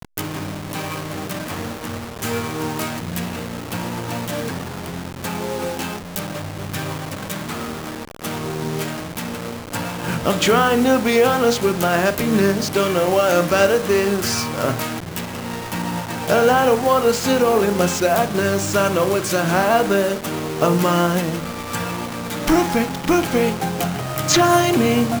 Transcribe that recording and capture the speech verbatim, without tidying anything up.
I'm trying to be honest with my happiness. Don't know why I'm bad at this. uh. And I don't wanna sit all in my sadness. I know it's a habit of mine. Perfect, perfect timing.